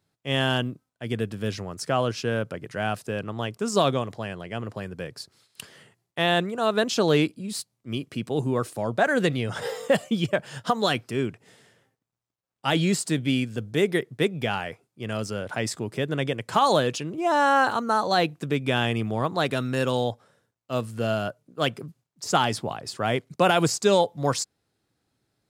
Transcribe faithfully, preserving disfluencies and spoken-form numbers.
and I get a Division One scholarship. I get drafted, and I'm like, this is all going to plan. Like, I'm going to play in the bigs. And, you know, eventually you meet people who are far better than you. Yeah, I'm like, dude, I used to be the big, big guy, you know, as a high school kid. Then I get into college, and yeah, I'm not like the big guy anymore. I'm like a middle of the, like, size-wise, right? But I was still more